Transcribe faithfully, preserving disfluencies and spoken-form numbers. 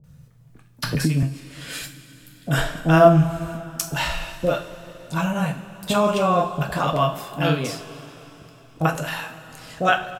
Excuse me. Um, but I don't know. Jar Jar, I cut above. Oh yeah. I, like